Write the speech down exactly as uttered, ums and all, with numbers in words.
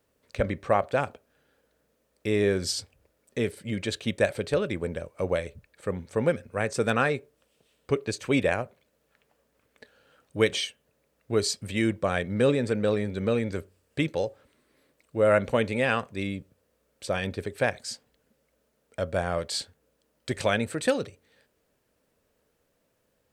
can be propped up is if you just keep that fertility window away from, from women, right? So then I put this tweet out, which was viewed by millions and millions and millions of people, where I'm pointing out the scientific facts about declining fertility.